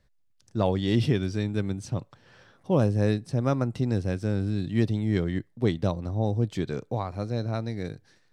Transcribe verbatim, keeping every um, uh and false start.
老爷爷的声音在那边唱，后来才才慢慢听了，才真的是越听越有味道，然后会觉得哇，他在他那个